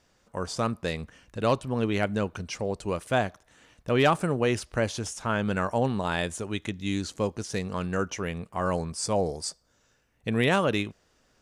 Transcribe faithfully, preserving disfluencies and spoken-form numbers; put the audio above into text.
or something that ultimately we have no control to affect, that we often waste precious time in our own lives that we could use focusing on nurturing our own souls. In reality,